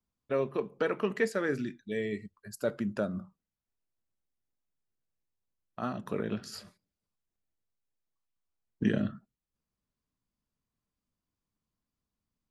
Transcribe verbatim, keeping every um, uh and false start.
Pero, co- pero ¿con qué sabes li- eh, estar pintando? Ah, acuarelas. Ya.